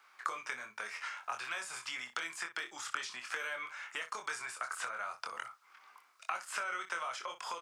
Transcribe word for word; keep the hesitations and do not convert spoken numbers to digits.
kontinentech a dnes sdílí principy úspěšných firem jako business akcelerátor. Akcelerujte váš obchod